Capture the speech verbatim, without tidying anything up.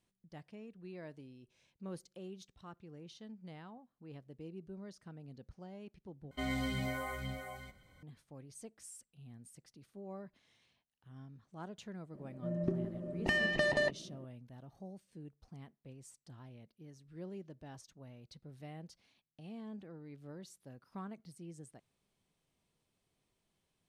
decade. We are the most aged population now. We have the baby boomers coming into play, people born forty-six and sixty-four. Um, a lot of turnover going on the planet. Research is really showing that a whole food plant-based diet is really the best way to prevent and or reverse the chronic diseases that